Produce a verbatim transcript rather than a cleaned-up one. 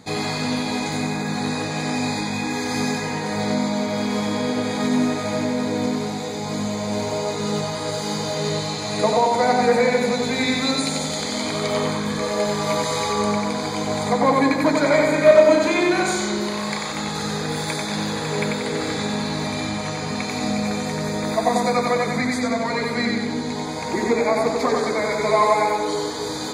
Come on, clap your hands for Jesus. Come on, can you put your hands together for Jesus? Come on, stand up on your feet, stand up on your feet. We're going to have some church tonight, is that all right?